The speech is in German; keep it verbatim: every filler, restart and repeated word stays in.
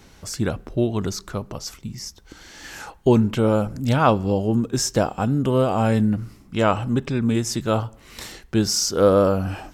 aus jeder Pore des Körpers fließt. Und äh, ja, warum ist der andere ein ja, mittelmäßiger bis äh,